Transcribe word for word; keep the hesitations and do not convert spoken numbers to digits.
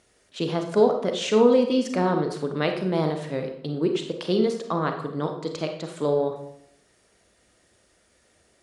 She had thought that surely these garments would make a man of her in which the keenest eye could not detect a flaw.